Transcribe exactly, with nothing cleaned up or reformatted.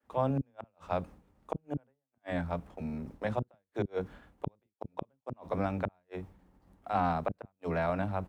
ก้อนเนื้อเหรอครับ? ก้อนเนื้อได้ยังไงอะครับ? ผมไม่เข้าใจ คือปกติผมก็เป็นคนออกกำลังกาย อ่า ประจำอยู่แล้วนะครับ